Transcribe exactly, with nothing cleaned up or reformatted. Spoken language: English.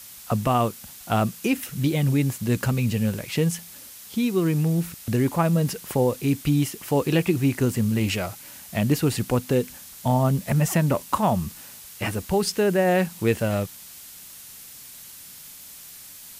about um, if B N wins the coming general elections, he will remove the requirements for A Ps for electric vehicles in Malaysia. And this was reported on M S N dot com. It has a poster there with a